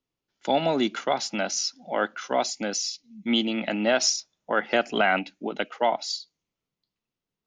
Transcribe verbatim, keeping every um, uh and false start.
Formerly Crossness or Crossness meaning a ness or headland with a cross.